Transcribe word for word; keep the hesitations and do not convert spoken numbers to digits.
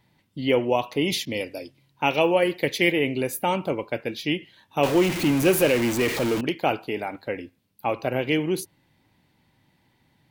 یو واقعي شمیر دی. هغه وایي که چیرې انګلستان ته وکتل شي، هغوی پنځه زره ویزې په لومړي کال کې اعلان کړي او تر هغې وروسته